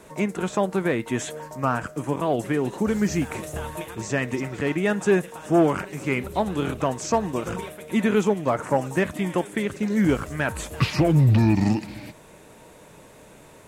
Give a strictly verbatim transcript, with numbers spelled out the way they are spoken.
interessante weetjes, maar vooral veel goede muziek. Zijn de ingrediënten voor geen ander dan Sander. Iedere zondag van dertien tot veertien uur met Sander.